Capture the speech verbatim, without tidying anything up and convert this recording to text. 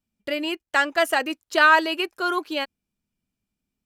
ट्रेनींत तांकां सादी च्या लेगीत करूंक येना.